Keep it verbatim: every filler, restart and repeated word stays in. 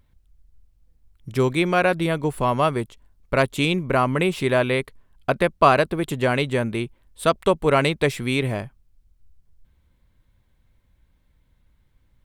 ਜੋਗੀਮਾਰਾ ਦੀਆਂ ਗੁਫਾਵਾਂ ਵਿੱਚ ਪ੍ਰਾਚੀਨ ਬ੍ਰਾਹਮਣੀ ਸ਼ਿਲਾਲੇਖ ਅਤੇ ਭਾਰਤ ਵਿੱਚ ਜਾਣੀ ਜਾਂਦੀ ਸਭ ਤੋਂ ਪੁਰਾਣੀ ਤਸ਼ਵੀਰ ਹੈ।